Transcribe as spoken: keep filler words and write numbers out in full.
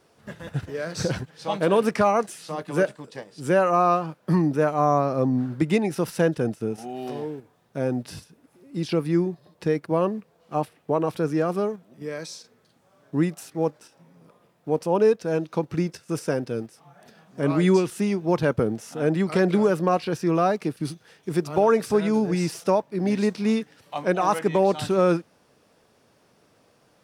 Yes. And on the cards, psychological there, test. There are there are um, beginnings of sentences, oh. and each of you take one, af one after the other. Yes. Reads what what's on it and complete the sentence, right. and we will see what happens. And you can okay. do as much as you like. If you if it's I boring for you, this. we stop immediately I'm and ask about. Uh,